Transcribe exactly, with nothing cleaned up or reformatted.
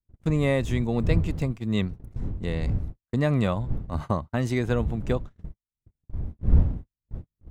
오프닝의 주인공은 땡큐 땡큐님. 예, 그냥요. 어, 한식의 새로운 품격